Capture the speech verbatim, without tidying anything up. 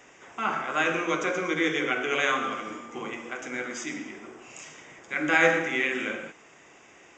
ആ അതായത് ഒരു കൊച്ചച്ഛൻ വരികയല്ലേ കണ്ടുകളയാമെന്ന് പറഞ്ഞു. പോയി അച്ഛനെ റിസീവ് ചെയ്തു. രണ്ടായിരത്തി ഏഴില്